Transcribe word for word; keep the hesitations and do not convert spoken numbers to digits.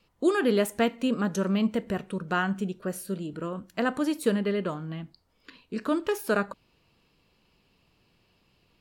Uno degli aspetti maggiormente perturbanti di questo libro è la posizione delle donne. Il contesto racconta